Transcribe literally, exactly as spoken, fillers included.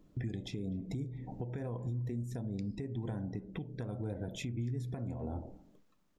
più recenti, operò intensamente durante tutta la guerra civile spagnola.